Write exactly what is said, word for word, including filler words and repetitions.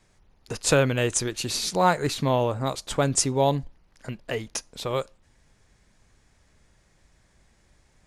the Terminator, which is slightly smaller. That's twenty-one and eight. So